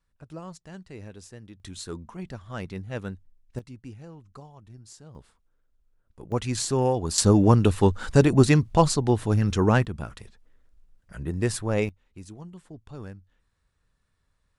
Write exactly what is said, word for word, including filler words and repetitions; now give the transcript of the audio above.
At last Dante had ascended to so great a height in heaven that he beheld God himself. But what he saw was so wonderful that it was impossible for him to write about it. And in this way his wonderful poem